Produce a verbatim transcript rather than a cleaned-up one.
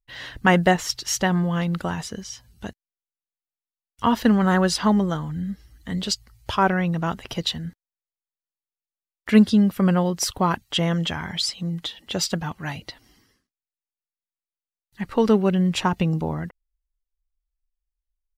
my best stem wine glasses, but often when I was home alone and just pottering about the kitchen, drinking from an old squat jam jar seemed just about right. I pulled a wooden chopping board